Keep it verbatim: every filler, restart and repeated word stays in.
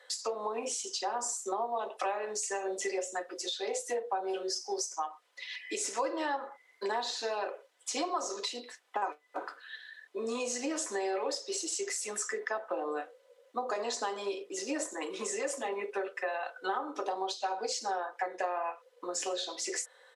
что мы сейчас снова отправимся в интересное путешествие по миру искусства. И сегодня наша тема звучит так: неизвестные росписи Сикстинской капеллы. Ну, конечно, они известны, неизвестны они только нам, потому что обычно, когда мы слышим